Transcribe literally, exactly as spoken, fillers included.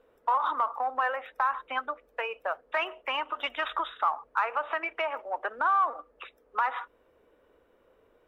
forma como ela está sendo feita, sem tempo de discussão. Aí você me pergunta, não, mas